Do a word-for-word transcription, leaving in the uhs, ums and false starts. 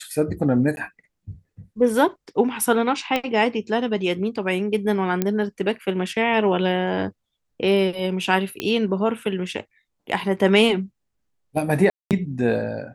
الشخصيات دي كنا بنضحك. بالظبط، وما حصلناش حاجة عادي، طلعنا بني آدمين طبيعيين جدا، ولا عندنا ارتباك في المشاعر، ولا إيه مش عارف ايه انبهار في المشاعر. احنا تمام. لا ما دي اكيد